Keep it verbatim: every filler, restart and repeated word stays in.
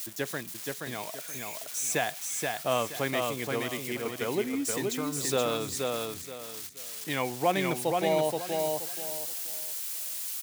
the different, the different, you know, different, you know, set, set of playmaking, of ability, capabilities, capabilities in terms of, of, you know, running, you know, the football, running the football.